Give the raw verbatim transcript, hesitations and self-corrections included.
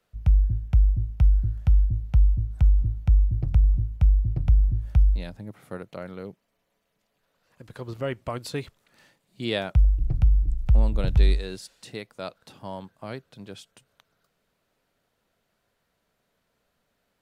Yeah, I think I preferred it down low. It becomes very bouncy. Yeah. All I'm going to do is take that tom out and just